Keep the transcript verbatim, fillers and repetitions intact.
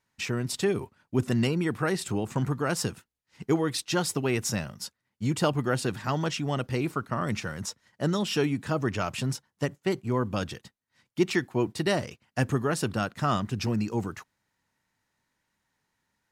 Insurance too, with the Name Your Price tool from Progressive. It works just the way it sounds. You tell Progressive how much you want to pay for car insurance, and they'll show you coverage options that fit your budget. Get your quote today at progressive dot com to join the over